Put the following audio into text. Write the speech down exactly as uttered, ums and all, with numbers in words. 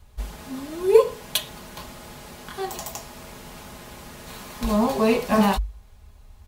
Well, wait. Uh, yeah.